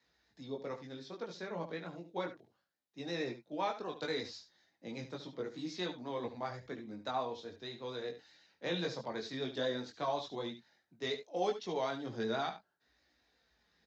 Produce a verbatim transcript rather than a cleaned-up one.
Digo, pero finalizó tercero apenas un cuerpo. Tiene de cuatro tres en esta superficie, uno de los más experimentados, este hijo de el desaparecido Giants Causeway, de ocho años de edad.